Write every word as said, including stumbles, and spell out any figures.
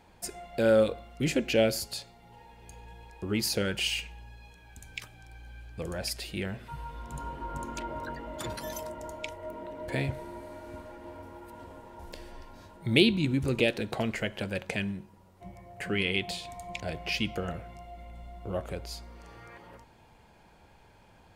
Uh, we should just research the rest here. Okay. Maybe we will get a contractor that can create uh, cheaper rockets.